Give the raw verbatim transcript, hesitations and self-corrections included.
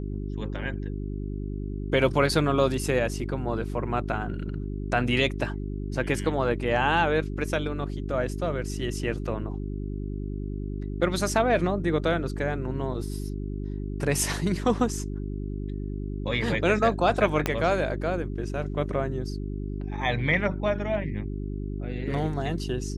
supuestamente. Pero por eso no lo dice así como de forma tan, tan directa. O sea, que es como de que, ah, a ver, préstale un ojito a esto, a ver si es cierto o no. Pero pues a saber, ¿no? Digo, todavía nos quedan unos tres años. Oye, güey. Bueno, no, cuatro, porque acaba de, acaba de empezar, cuatro años. Al menos cuatro años. Oye, no manches.